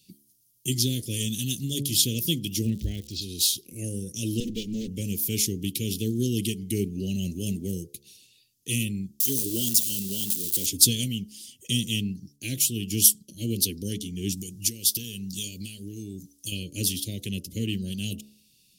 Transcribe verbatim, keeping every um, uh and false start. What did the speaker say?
Exactly. And, and like you said, I think the joint practices are a little bit more beneficial because they're really getting good one-on-one work. And your ones-on-ones work, I should say. I mean, and, and actually just, I wouldn't say breaking news, but just in, uh, Matt Rhule, uh, as he's talking at the podium right now,